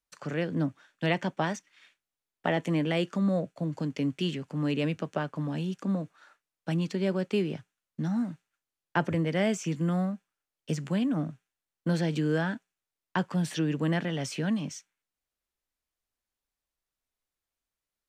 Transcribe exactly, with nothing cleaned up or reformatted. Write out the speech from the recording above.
correos. No, no era capaz para tenerla ahí como con contentillo, como diría mi papá, como ahí como pañito de agua tibia. No, aprender a decir no es bueno, nos ayuda a construir buenas relaciones.